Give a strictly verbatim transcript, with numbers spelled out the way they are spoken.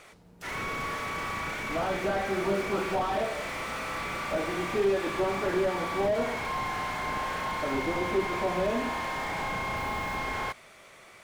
Not exactly whisper quiet. As you can see, there's a drunk right here on the floor. And the door keeper come in.